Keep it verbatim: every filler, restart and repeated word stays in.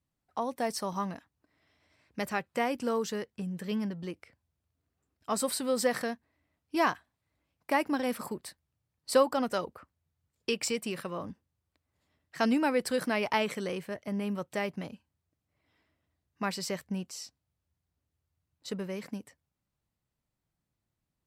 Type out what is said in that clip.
altijd zal hangen. Met haar tijdloze, indringende blik. Alsof ze wil zeggen, ja, kijk maar even goed. Zo kan het ook. Ik zit hier gewoon. Ga nu maar weer terug naar je eigen leven en neem wat tijd mee. Maar ze zegt niets. Ze beweegt niet.